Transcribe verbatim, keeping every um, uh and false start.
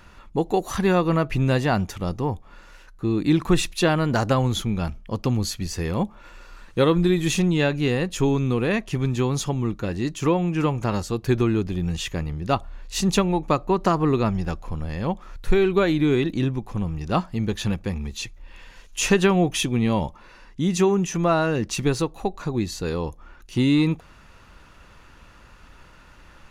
뭐 꼭 화려하거나 빛나지 않더라도 그 잃고 싶지 않은 나다운 순간 어떤 모습이세요? 여러분들이 주신 이야기에 좋은 노래, 기분 좋은 선물까지 주렁주렁 달아서 되돌려드리는 시간입니다. 신청곡 받고 따블로 갑니다 코너예요. 토요일과 일요일 일부 코너입니다. 인백션의 백뮤직. 최정옥 씨군요. 이 좋은 주말 집에서 콕 하고 있어요. 긴